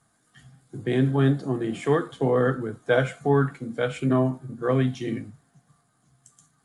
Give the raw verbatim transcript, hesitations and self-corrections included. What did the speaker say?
The band went on a short tour with Dashboard Confessional in early June.